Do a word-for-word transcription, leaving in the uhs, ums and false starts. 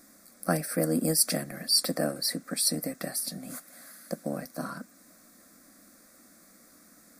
Life really is generous to those who pursue their destiny, the boy thought.